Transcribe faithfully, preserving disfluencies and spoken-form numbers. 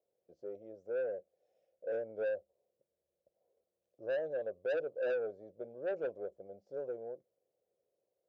You see, he's there. And uh, lying on a bed of arrows, he's been riddled with them, and still they won't